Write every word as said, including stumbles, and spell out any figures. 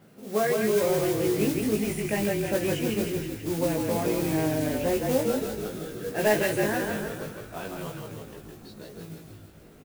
Were you already linked to this kind of tradition? You were born in uh, Jaipur? Rajasthan?